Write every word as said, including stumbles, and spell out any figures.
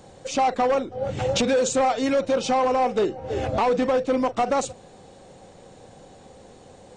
شاکول چې د اسرائیلو تر شا ولاړ دی او د بیت المقدس